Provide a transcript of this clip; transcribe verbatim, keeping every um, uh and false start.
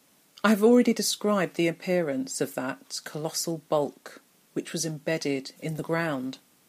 I have already described the appearance of that colossal bulk which was embedded in the ground.